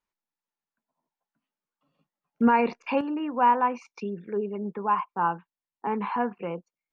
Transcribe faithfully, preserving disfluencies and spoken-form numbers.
Mae'r teulu welais ti flwyddyn diwethaf yn hyfryd.